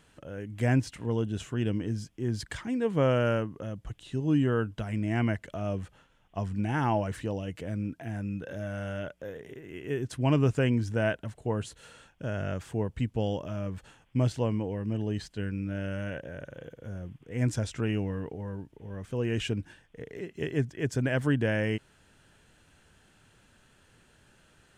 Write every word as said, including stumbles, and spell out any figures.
against religious freedom is is kind of a, a peculiar dynamic of of now, I feel like, and and uh, it's one of the things that, of course, uh, for people of Muslim or Middle Eastern uh, uh, ancestry or or, or affiliation, it, it, it's an everyday